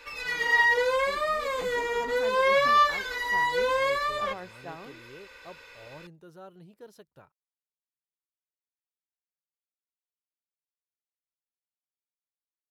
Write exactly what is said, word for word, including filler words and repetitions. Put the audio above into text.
के लिए अब और इंतजार नहीं कर सकता।